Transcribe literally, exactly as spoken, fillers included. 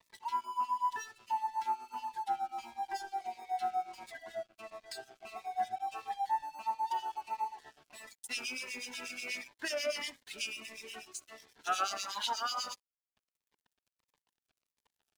Deep in peace,